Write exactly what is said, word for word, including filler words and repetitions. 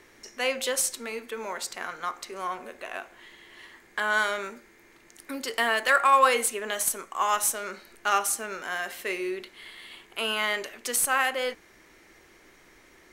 They've just moved to Morristown not too long ago. Um, uh, they're always giving us some awesome, awesome uh, food, and I've decided